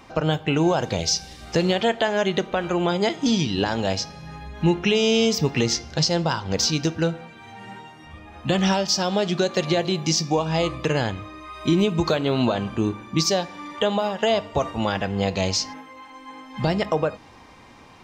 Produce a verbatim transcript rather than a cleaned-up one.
pernah keluar guys. Ternyata tangga di depan rumahnya hilang guys. Muklis, Muklis, kasihan banget sih hidup lo. Dan hal sama juga terjadi di sebuah hidran. Ini bukannya membantu, bisa tambah repot pemadamnya guys. Banyak obat